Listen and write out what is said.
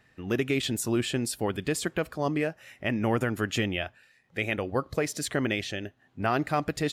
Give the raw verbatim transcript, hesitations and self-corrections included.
litigation solutions for the District of Columbia and Northern Virginia. They handle workplace discrimination, non-competition